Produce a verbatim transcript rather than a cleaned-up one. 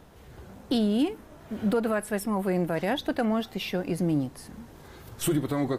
И до двадцать восьмого января что-то может еще измениться. Судя по тому, как